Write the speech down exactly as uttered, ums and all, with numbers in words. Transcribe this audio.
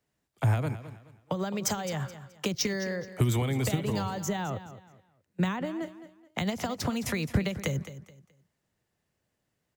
I haven't. Well, let me tell you. Get your Who's winning the betting Super Bowl? Odds out. Madden N F L twenty-three predicted